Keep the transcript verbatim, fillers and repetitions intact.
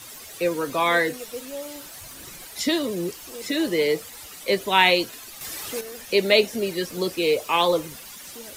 in regards to to this, it's like it makes me just look at all of